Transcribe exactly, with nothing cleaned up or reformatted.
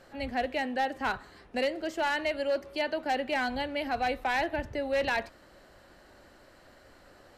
अपने घर के अंदर था। नरेंद्र कुशवाहा ने विरोध किया तो घर के आंगन में हवाई फायर करते हुए लाठी